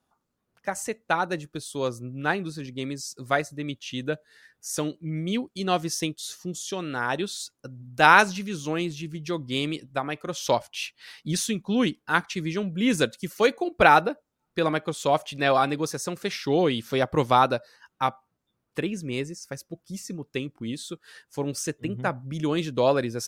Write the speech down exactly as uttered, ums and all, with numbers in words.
cacetada de pessoas na indústria de games vai ser demitida. São mil e novecentos funcionários das divisões de videogame da Microsoft. Isso inclui a Activision Blizzard, que foi comprada pela Microsoft, né? A negociação fechou e foi aprovada há três meses, faz pouquíssimo tempo isso. Foram setenta uhum. bilhões de dólares essa